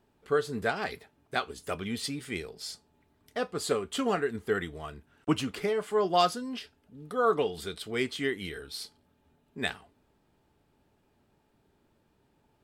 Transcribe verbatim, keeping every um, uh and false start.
person died. That was W C Fields. Episode two hundred thirty-one. Would you care for a lozenge? Gurgles its way to your ears. Now.